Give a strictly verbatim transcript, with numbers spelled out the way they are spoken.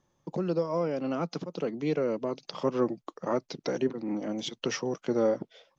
كل ده اه يعني انا قعدت فترة كبيرة بعد التخرج، قعدت تقريبا يعني ست شهور كده